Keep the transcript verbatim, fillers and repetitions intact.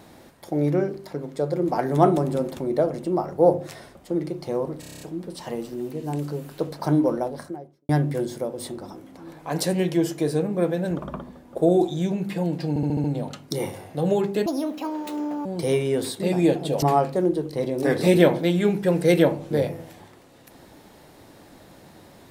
통일을 탈북자들은 말로만 먼저 통일이라 그러지 말고 좀 이렇게 대우를 좀 더 잘해주는 게 난 그 또 북한 몰락의 하나의 중요한 변수라고 생각합니다. 안찬일 교수께서는 그러면은 고 이웅평 중령 네. 넘어올 때 이웅평 대위였습니다. 대위였죠. 망할 때는 저 대령. 네, 대령. 네, 이웅평 대령. 네. 네.